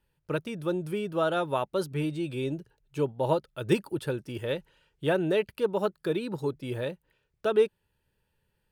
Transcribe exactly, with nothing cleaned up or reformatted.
प्रतिद्वंद्वी द्वारा वापस भेजी गेंद जो बहुत अधिक उछलती है या नेट के बहुत करीब होती है, तब एक